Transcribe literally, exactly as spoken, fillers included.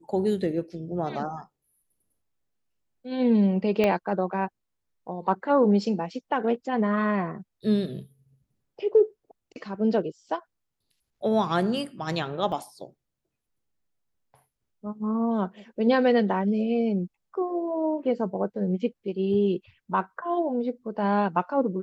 거기도 되게 궁금하다. 음, 되게 아까 너가 어, 마카오 음식 맛있다고 했잖아. 응. 태국 가본 적 있어? 어, 아니, 많이 안 가봤어. 아, 왜냐면은 나는 태국에서 먹었던 음식들이 마카오 음식보다, 마카오도